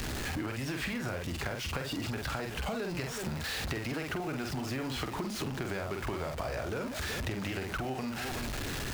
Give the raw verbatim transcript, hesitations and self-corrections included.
Über diese Vielseitigkeit spreche ich mit drei tollen Gästen. Der Direktorin des Museums für Kunst und Gewerbe, Tulga Bayerle, dem Direktoren